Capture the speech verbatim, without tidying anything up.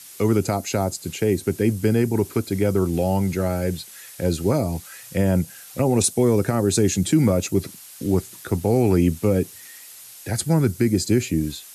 over-the-top shots to chase, but they've been able to put together long drives as well. And I don't want to spoil the conversation too much with, with Kaboly, but that's one of the biggest issues